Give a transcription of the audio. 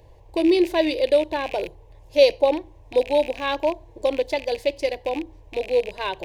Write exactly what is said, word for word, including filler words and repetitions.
ko min fawi e dow tabal he pom mo goobu haako gonɗo caggal feccere pom mo goobu haako